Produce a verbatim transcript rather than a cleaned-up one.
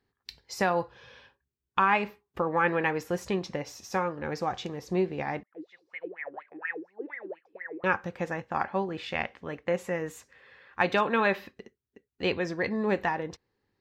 So I, for one, when I was listening to this song, when I was watching this movie, I not because I thought, holy shit, like this is, I don't know if it was written with that intent.